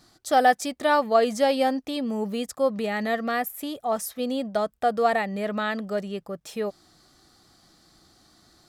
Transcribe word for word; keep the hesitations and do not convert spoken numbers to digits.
चलचित्र वैजयन्ती मुभिजको ब्यानरमा सी अश्विनी दत्तद्वारा निर्माण गरिएको थियो।